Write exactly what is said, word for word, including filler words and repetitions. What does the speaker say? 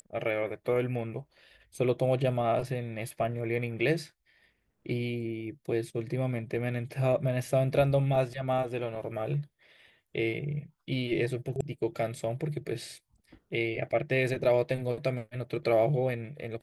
alrededor de todo el mundo. Solo tomo llamadas en español y en inglés. Y pues últimamente me han entrado, me han estado entrando más llamadas de lo normal. Eh, y es un poquitico cansón porque pues eh, aparte de ese trabajo tengo también otro trabajo en, en lo